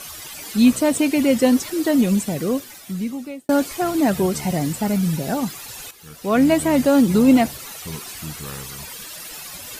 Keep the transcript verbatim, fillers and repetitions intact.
이 차 세계대전 참전용사로 미국에서 태어나고 자란 사람인데요. 원래 살던 노인 앞